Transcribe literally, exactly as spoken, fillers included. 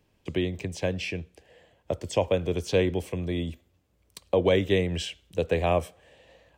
to be in contention at the top end of the table from the away games that they have.